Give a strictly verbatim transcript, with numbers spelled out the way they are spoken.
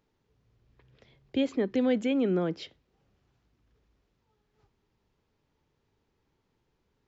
песня ты мой день и ночь